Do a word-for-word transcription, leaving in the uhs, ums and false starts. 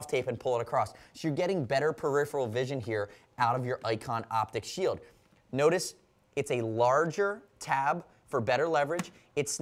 tape and pull it across. So you're getting better peripheral vision here out of your Icon Optic Shield. Notice it's a larger tab for better leverage. It's